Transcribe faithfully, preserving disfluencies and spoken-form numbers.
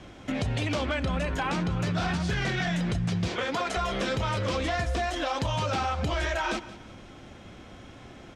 Y los menores están en Chile. Me mata o te mato y esa es la moda. Muera.